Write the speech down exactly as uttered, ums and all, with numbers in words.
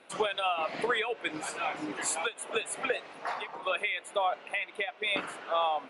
When uh, three opens, split, split, split, give them a little head start, handicap pins. Um,